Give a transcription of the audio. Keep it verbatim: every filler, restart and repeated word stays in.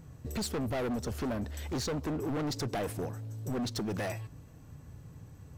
The peaceful environment of Finland is something one needs to die for. One needs to be there.